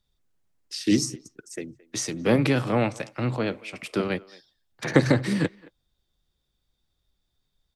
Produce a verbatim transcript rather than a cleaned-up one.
Si, c'est c'est- c'est banger, vraiment, c'est incroyable. Genre, tu devrais.